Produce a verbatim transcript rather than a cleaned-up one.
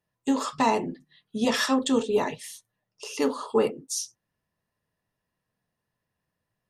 Uwchben, iachawdwriaeth, lluwchwynt.